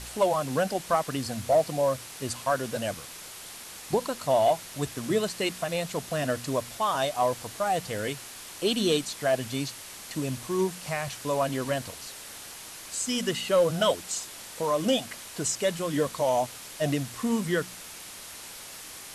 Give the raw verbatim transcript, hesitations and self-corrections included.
flow on rental properties in Baltimore is harder than ever. Book a call with the Real Estate Financial Planner to apply our proprietary eighty-eight strategies to improve cash flow on your rentals. See the show notes for a link to schedule your call and improve your